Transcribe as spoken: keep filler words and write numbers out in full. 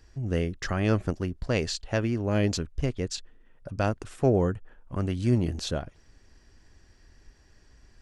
They triumphantly placed heavy lines of pickets about the ford on the Union side.